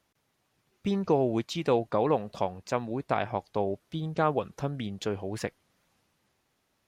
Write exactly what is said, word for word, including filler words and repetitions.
邊個會知道九龍塘浸會大學道邊間雲吞麵最好食